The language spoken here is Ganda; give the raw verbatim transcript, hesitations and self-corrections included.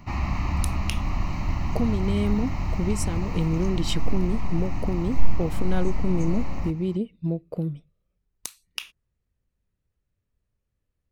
kkumi n'emu kubisamu emirundi kikumi mu kkumi ofuna lukumi mu bibiri mu kkumi.